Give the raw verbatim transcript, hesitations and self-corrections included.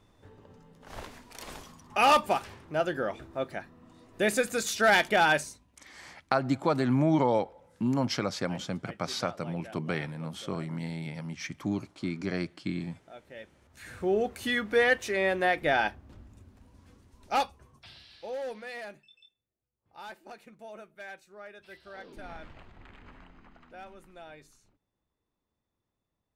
Oh, fuck. Another girl. Okay. This is the strat, guys. Al di qua del muro non ce la siamo sempre passata molto bene, non so, i miei amici turchi, grechi. Okay. Cool Q bitch and that guy. Oh! Oh, man. I fucking pulled a batch right at the correct time. That was nice.